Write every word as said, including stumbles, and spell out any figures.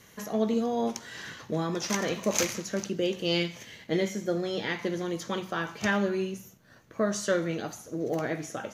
Aldi haul. Well, I'm gonna try to incorporate some turkey bacon, and this is the Lean Active. It's only twenty-five calories per serving of, or every slice.